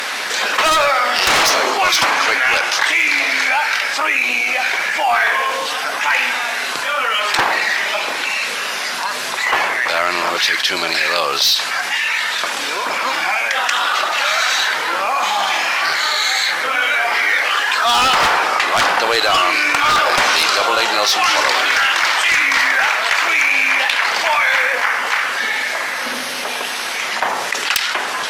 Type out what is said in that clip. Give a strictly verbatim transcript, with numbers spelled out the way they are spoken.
Watch the quick whip. Two, three, four, five. Darren will never take too many of those. Right the way down. The double leg Nelson following.